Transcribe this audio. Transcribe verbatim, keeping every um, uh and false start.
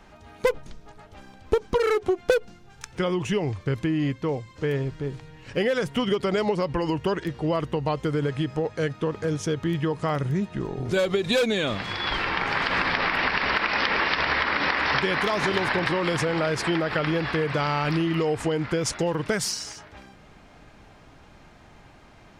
Traducción, Pepito, Pepe. En el estudio tenemos al productor y cuarto bate del equipo, Héctor El Cepillo Carrillo. De Virginia. Detrás de los controles en la esquina caliente, Danilo Fuentes Cortés.